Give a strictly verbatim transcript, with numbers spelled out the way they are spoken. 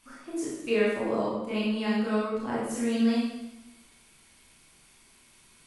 "It's a fearful old thing," the young girl replied serenely.